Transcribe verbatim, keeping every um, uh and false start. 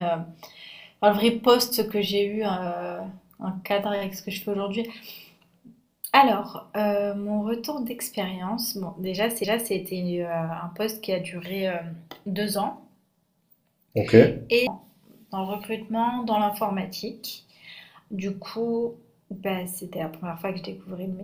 euh, enfin, le vrai poste que j'ai eu euh, en cadre avec ce que je fais aujourd'hui. Alors, euh, mon retour d'expérience, bon, déjà, c'est là, c'était euh, un poste qui a duré euh, deux ans. Ok. Et dans le recrutement, dans l'informatique. Du coup, bah, c'était la première fois que je découvrais le